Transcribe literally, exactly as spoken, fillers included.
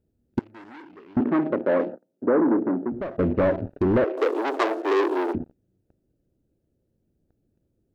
Income support, then you can pick up a job to let the income flow in.